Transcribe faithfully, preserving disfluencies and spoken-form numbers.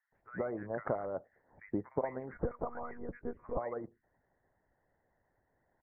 daí, né, cara? Principalmente essa mania pessoal aí.